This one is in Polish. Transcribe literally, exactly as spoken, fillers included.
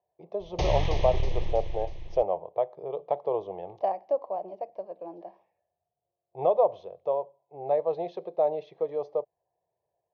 I też, żeby on był bardziej dostępny cenowo, tak? Tak to rozumiem? Tak, dokładnie, tak to wygląda. No dobrze, to najważniejsze pytanie, jeśli chodzi o stop.